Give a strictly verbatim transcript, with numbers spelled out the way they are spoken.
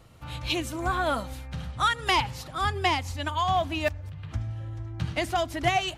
His love, unmatched, unmatched in all the earth. And so today,